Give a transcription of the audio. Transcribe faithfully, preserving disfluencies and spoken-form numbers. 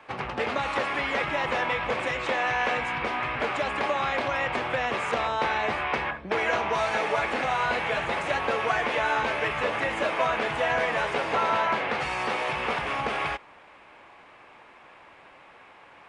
It might just be academic pretensions, but justifying when to fantasize. We don't want to work too hard, just accept the way we are. It's a disappointment tearing us apart.